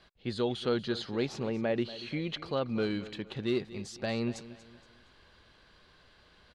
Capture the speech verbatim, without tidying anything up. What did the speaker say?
He's also just recently made a huge club move to Cadiz in Spain's